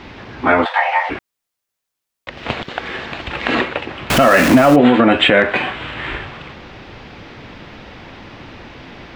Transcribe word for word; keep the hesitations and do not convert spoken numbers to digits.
Mine was painted. All right, now what we're going to check